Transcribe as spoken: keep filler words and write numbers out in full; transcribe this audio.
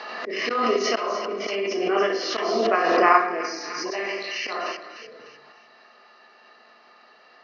The film itself contains another song by The Darkness, Left Shot.